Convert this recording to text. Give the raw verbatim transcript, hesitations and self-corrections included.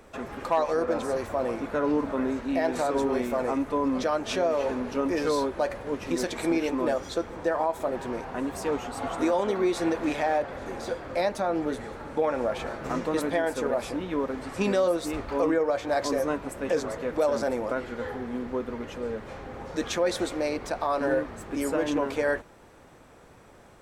Carl Urban's really funny. Anton's really funny. Антон, John Cho John is Cho like he's such a comedian. You know, so they're all funny to me. The only reason that we had so Anton was born in Russia. His parents are Russian. He knows a real Russian accent as well as anyone. The choice was made to honor the original character.